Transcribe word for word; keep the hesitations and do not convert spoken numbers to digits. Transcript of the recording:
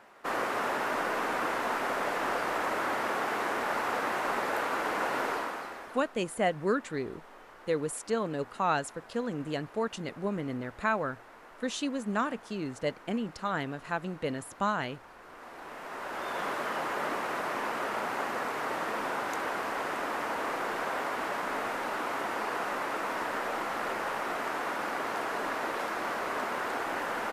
If what they said were true, there was still no cause for killing the unfortunate woman in their power, for she was not accused at any time of having been a spy.